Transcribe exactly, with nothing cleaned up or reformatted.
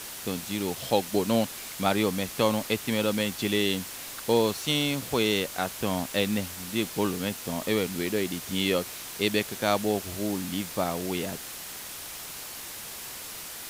don jiro hogbo no Mario Meton etimelo menchile o sin hwe aton ene di polo meton ewe nwedo editi yo ebe kakabo ku liva we at